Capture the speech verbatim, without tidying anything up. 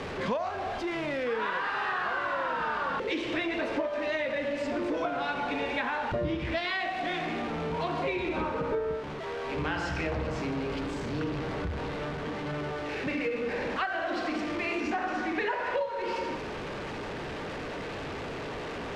Conti! Ich bringe das Porträt, welches Sie befohlen haben, gnädiger Herr. Die Gräfin Ottilia! Die Maske, dass Sie nichts sehen. Mit dem allerlustigsten Wesen sagt es wie melancholisch.